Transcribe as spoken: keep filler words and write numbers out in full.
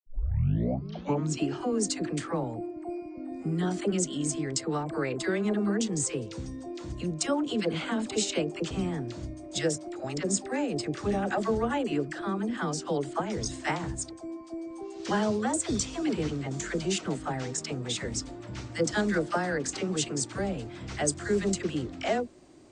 Clumsy hose to control. Nothing is easier to operate during an emergency. You don't even have to shake the can. Just point and spray to put out a variety of common household fires fast. While less intimidating than traditional fire extinguishers, the Tundra Fire Extinguishing Spray has proven to be